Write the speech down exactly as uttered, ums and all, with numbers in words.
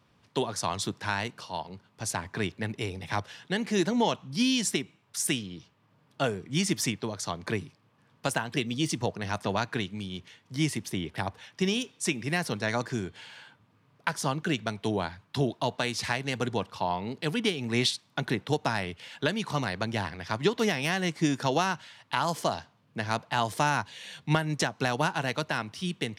ตัวอักษรสุดท้ายของภาษากรีกนั่นเองนะครับนั่นคือทั้งหมดยี่สิบสี่เออยี่สิบสี่ตัวอักษรกรีกภาษาอังกฤษมียี่สิบหกนะครับแต่ว่ากรีกมียี่สิบสี่ครับทีนี้สิ่งที่น่าสนใจก็คืออักษรกรีกบางตัวถูกเอาไปใช้ในบริบทของ everyday English อังกฤษทั่วไปและมีความหมายบางอย่างนะครับยกตัวอย่างง่ายเลยคือคำว่า alpha นะครับ alpha มันจะแปลว่าอะไรก็ตามที่เป็น